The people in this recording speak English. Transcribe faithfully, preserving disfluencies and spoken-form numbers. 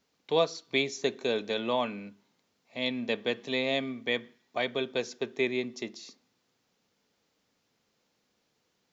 Tuas Bay Circle, the Lawn, and the Bethlehem Bible Presbyterian Church.